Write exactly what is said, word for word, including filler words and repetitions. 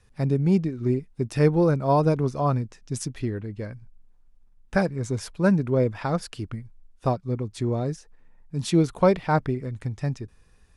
and immediately the table and all that was on it disappeared again. "That is a splendid way of housekeeping," thought Little Two-Eyes, and she was quite happy and contented.